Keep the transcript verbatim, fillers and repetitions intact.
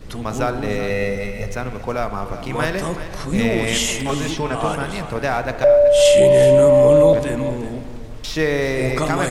מזל יצאנו בכל המאבקים האלה. עוד איזשהו נתון מעניין, אתה יודע, עד הקה... שכמה